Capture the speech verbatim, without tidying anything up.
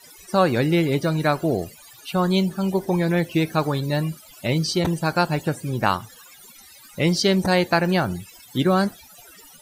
열릴 예정이라고 션인 한국 공연을 기획하고 있는 엔씨엠사가 밝혔습니다. 엔씨엠사에 따르면 이러한